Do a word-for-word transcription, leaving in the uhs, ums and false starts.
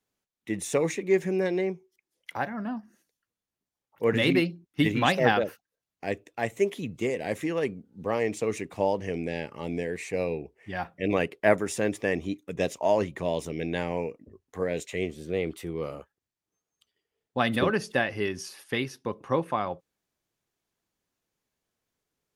Did Solskjaer give him that name? I don't know. Or maybe he, he, he might have. That? I I think he did. I feel like Brian Solskjaer called him that on their show. Yeah. And like ever since then, he that's all he calls him. And now Perez changed his name to uh Well, I to, noticed that his Facebook profile